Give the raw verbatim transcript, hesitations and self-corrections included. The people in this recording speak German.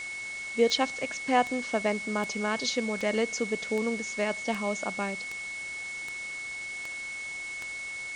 Wirtschaftsexperten verwenden mathematische Modelle zur Betonung des Werts der Hausarbeit.